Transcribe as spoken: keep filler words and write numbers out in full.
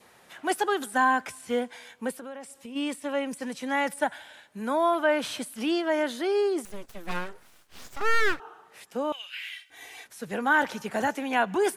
Мы с тобой в ЗАГСе, мы с тобой расписываемся, начинается новая счастливая жизнь. Что? В супермаркете, когда ты меня быстро